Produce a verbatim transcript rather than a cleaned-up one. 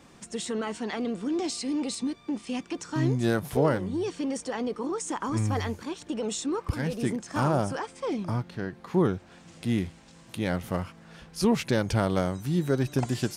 Hast du schon mal von einem wunderschön geschmückten Pferd geträumt? Ja, vorhin. Hier findest du eine große Auswahl hm. an prächtigem Schmuck, Prächtig. um dir diesen Traum ah. zu erfüllen. Okay, cool. Geh. Geh einfach. So, Sterntaler, wie werde ich denn dich jetzt